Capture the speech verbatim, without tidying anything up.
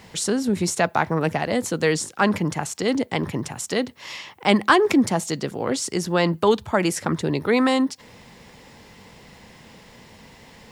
if you step back and look at it. So there's uncontested and contested. And uncontested divorce is when both parties come to an agreement